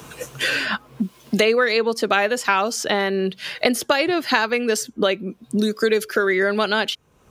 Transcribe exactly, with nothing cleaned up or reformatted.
they were able to buy this house, and in spite of having this like lucrative career and whatnot,